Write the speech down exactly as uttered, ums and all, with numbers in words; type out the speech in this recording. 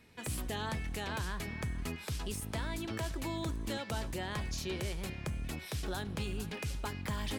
Остатка и станем как будто богаче. Пломбир покажет